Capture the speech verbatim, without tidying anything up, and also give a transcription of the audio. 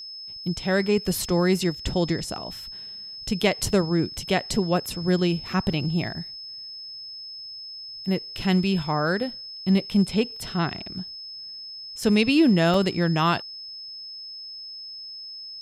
Interrogate the stories you've told yourself to get to the root, to get to what's really happening here. And it can be hard and it can take time. So maybe you know that you're not